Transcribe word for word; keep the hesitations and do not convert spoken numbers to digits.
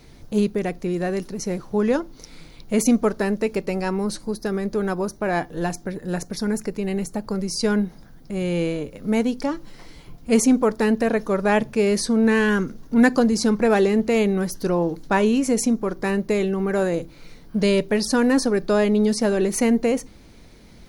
e hiperactividad del trece de julio. Es importante que tengamos justamente una voz para las, las personas que tienen esta condición eh, médica. Es importante recordar que es una, una condición prevalente en nuestro país. Es importante el número de, de personas, sobre todo de niños y adolescentes,